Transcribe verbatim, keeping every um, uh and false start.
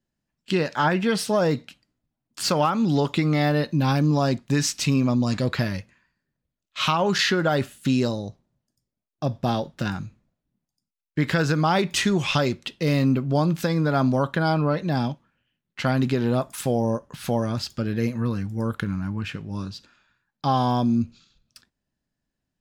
Yeah, I just like, so I'm looking at it and I'm like, this team, I'm like, okay, how should I feel about them? Because am I too hyped? And one thing that I'm working on right now, trying to get it up for, for us, but it ain't really working and I wish it was. Um,